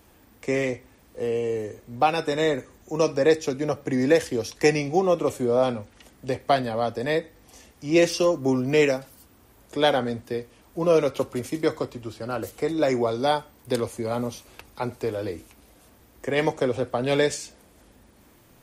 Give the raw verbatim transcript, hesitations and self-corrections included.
que eh, van a tener unos derechos y unos privilegios que ningún otro ciudadano de España va a tener, y eso vulnera claramente uno de nuestros principios constitucionales, que es la igualdad de los ciudadanos ante la ley. Creemos que los españoles